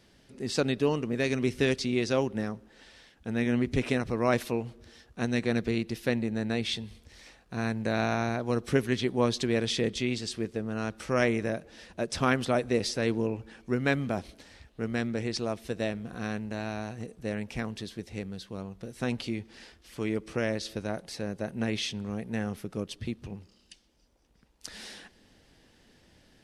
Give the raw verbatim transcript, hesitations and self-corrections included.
It suddenly dawned on me, they're going to be thirty years old now, and they're going to be picking up a rifle, and they're going to be defending their nation. And uh, what a privilege it was to be able to share Jesus with them. And I pray that at times like this, they will remember, remember his love for them and uh, their encounters with him as well. But thank you for your prayers for that uh, that nation right now, for God's people.